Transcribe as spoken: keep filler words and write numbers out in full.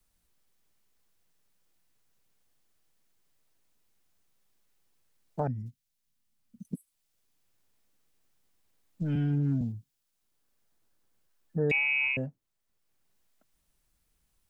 はい。うん。えー